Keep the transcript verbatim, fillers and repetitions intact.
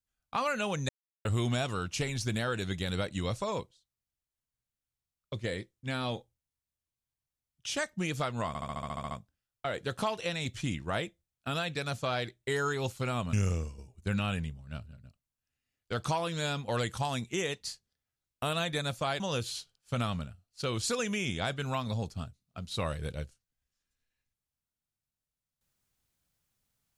I want to know when NASA or whomever changed the narrative again about U F Os. Okay, now, check me if I'm wrong. All right, they're called N A P, right? Unidentified Aerial Phenomena. No, they're not anymore. No, no, no. They're calling them, or they're calling it, Unidentified Anomalous Phenomena. So, silly me, I've been wrong the whole time. I'm sorry that I've